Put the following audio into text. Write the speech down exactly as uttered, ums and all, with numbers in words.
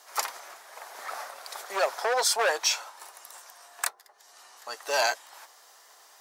You gotta pull the switch like that.